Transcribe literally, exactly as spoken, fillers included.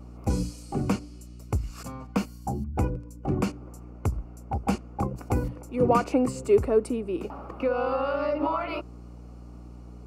You're watching Stuco T V. Good morning.